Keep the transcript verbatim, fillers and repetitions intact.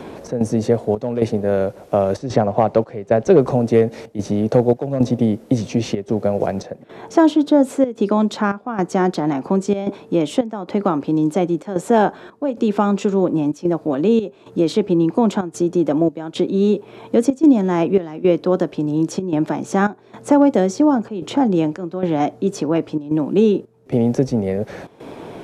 甚至一些活动类型的呃事项的话，都可以在这个空间以及透过共创基地一起去协助跟完成。像是这次提供插画加展览空间，也顺道推广坪林在地特色，为地方注入年轻的活力，也是坪林共创基地的目标之一。尤其近年来越来越多的坪林青年返乡，蔡威德希望可以串联更多人一起为坪林努力。坪林这几年